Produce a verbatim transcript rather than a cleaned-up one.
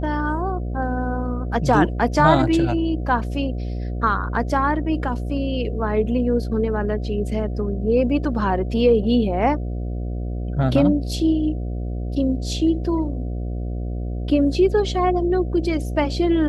का अ, दू अचार हाँ, अचार भी अचार। काफी। हाँ, अचार भी काफी वाइडली यूज होने वाला चीज है, तो ये भी तो भारतीय ही है। हाँ हाँ। किमची। किमची तो किमची तो शायद हम लोग कुछ स्पेशल